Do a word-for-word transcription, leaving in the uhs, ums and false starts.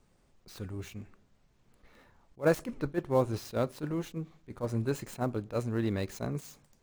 solution. What I skipped a bit was this third solution, because in this example it doesn't really make sense.